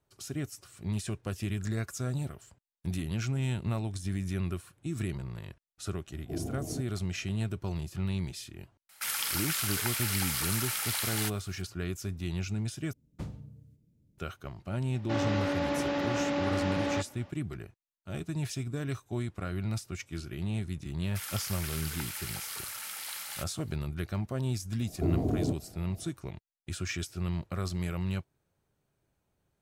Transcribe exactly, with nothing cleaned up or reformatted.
средств несет потери для акционеров. Денежные, налог с дивидендов и временные, сроки регистрации и размещения дополнительной эмиссии. Плюс выплата дивидендов, как правило, осуществляется денежными средствами. В счетах компании должен находиться кэш в размере чистой прибыли, а это не всегда легко и правильно с точки зрения ведения основной деятельности. Особенно для компаний с длительным производственным циклом и существенным размером необходимости.